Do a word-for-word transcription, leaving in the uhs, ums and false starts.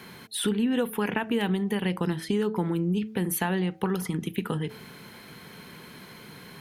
Su libro fue rápidamente reconocido como indispensable por los científicos de